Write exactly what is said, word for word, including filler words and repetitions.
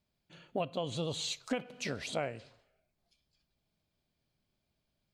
What does the Scripture say?